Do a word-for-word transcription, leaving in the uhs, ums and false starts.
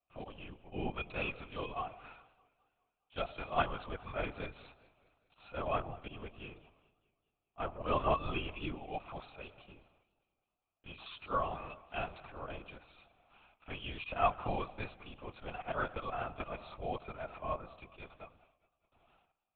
for you all the days of your life. Just as I was with Moses, so I will be with you. I will not leave you or forsake you. Be strong and courageous, for you shall cause this people to inherit the land that I swore to their fathers to give them.